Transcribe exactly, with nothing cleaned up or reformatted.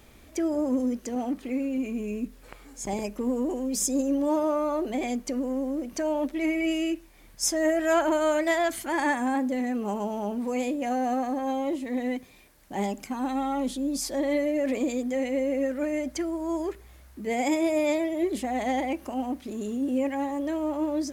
Tout en plus, cinq ou six mois, mais tout en plus sera la fin de mon voyage. Ben, quand j'y serai de retour, belle, j'accomplirai nos